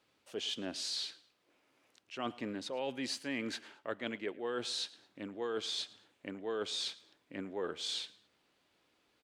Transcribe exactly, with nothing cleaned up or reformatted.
selfishness, drunkenness, all these things are going to get worse and worse and worse and worse.